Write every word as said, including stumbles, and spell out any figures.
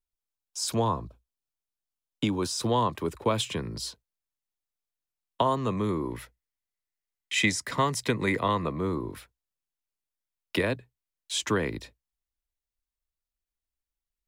Swamp. He was swamped with questions. On the move. She's constantly on the move. Get straight.